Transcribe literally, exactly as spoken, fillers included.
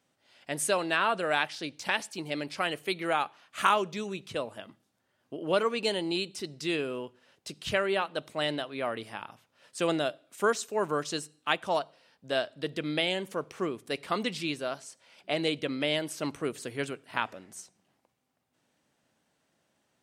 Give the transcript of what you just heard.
And so now they're actually testing him and trying to figure out, how do we kill him? What are we going to need to do to carry out the plan that we already have? So in the first four verses, I call it the, the demand for proof. They come to Jesus and they demand some proof. So here's what happens.